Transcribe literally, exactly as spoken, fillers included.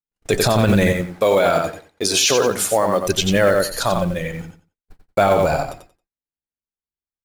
The common name Boab is a shortened form of the generic common name Baobab.